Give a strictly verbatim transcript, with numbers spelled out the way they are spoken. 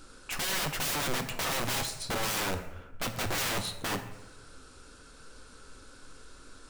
Try trying to try best scenario, but the house good.